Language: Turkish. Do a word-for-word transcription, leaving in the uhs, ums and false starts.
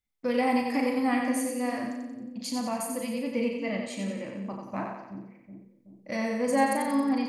Böyle, hani, kalemin arkasıyla içine bastığı gibi delikler açıyor böyle ufak ufak. Eee, ve zaten o, hani,